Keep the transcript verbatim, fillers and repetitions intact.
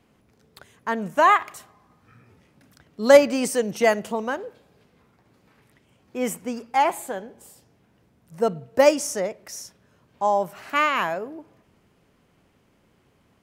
And that, ladies and gentlemen, is the essence, the basics of how